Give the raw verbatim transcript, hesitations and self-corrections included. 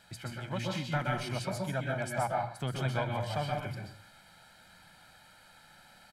i Sprawiedliwości, Dariusz Lasowski, radny miasta stołecznego Warszawy.